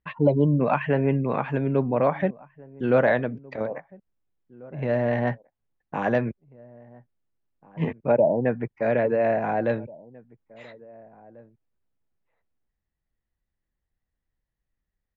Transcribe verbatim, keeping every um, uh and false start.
احلى منه احلى منه احلى منه بمراحل. الورق عنب بالكوارع. ياه، عالمي. ورق عنب بالكوارع ده عالمي.